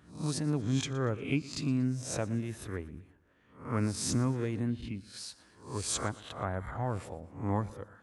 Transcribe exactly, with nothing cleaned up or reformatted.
was in the winter of eighteen seventy-three, when the snow-laden peaks were swept by a powerful norther.